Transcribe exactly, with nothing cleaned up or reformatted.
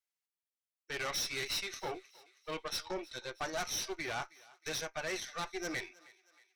Però si així fou, el vescomte de Pallars Sobirà desapareix ràpidament.